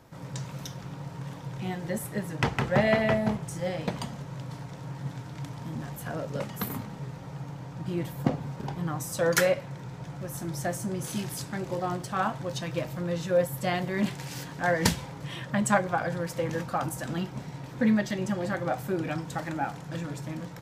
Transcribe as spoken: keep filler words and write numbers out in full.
And this is ready. And that's how it looks. Beautiful. And I'll serve it with some sesame seeds sprinkled on top, which I get from Azure Standard. Or I talk about Azure Standard constantly. Pretty much anytime we talk about food, I'm talking about Azure Standard.